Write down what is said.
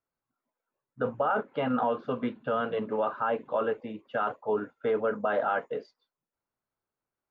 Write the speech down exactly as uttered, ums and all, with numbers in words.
The bark can also be turned into a high quality charcoal favored by artists.